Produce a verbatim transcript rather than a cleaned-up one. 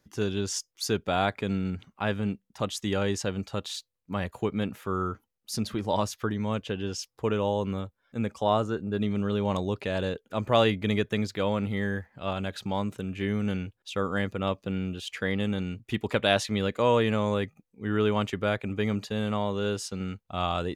to just sit back, and I haven't touched the ice. I haven't touched my equipment for since we lost pretty much. I just put it all in the in the closet and didn't even really want to look at it. I'm probably going to get things going here uh, next month in June and start ramping up and just training. And people kept asking me like, oh, you know, like we really want you back in Binghamton and all this. And uh, they,